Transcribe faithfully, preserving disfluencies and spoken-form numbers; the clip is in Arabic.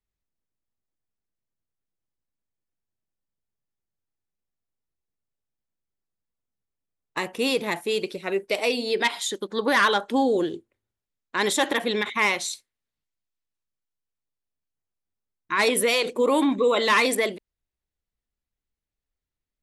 اكيد هفيدك يا حبيبتي، اي محشي تطلبيه على طول. انا شاطره في المحاشي. عايزه ايه، الكرنب ولا عايزه